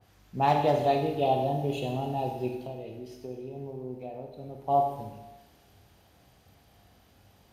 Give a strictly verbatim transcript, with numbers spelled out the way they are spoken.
مرگ از رگ گردن به شما نزدیکتره. هیستوری مرورگراتون رو پاک کنید.